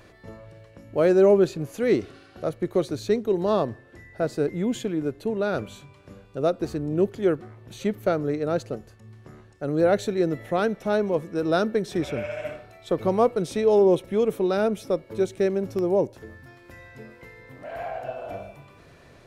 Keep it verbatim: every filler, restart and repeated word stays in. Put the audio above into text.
Why are they always in three? That's because the single mom has uh, usually the two lambs, and that is a nuclear sheep family in Iceland. And we're actually in the prime time of the lambing season. So come up and see all those beautiful lambs that just came into the world.